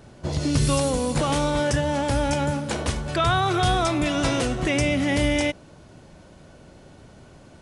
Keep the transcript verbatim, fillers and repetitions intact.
दोबारा कहाँ मिलते हैं।